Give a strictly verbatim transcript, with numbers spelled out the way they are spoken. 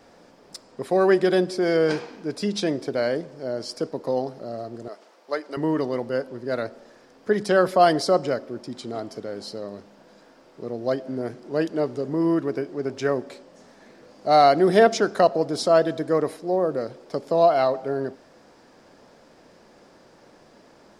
Before we get into the teaching today, as typical, uh, I'm going to lighten the mood a little bit. We've got a pretty terrifying subject we're teaching on today, so a little lighten the lighten of the mood with a, with a joke. Uh, a New Hampshire couple decided to go to Florida to thaw out during a